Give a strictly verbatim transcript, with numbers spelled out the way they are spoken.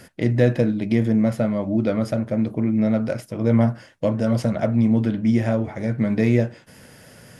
ايه الداتا اللي جيفن مثلا موجوده مثلا، الكلام ده كله، ان انا ابدا استخدمها وابدا مثلا ابني موديل بيها وحاجات من دي.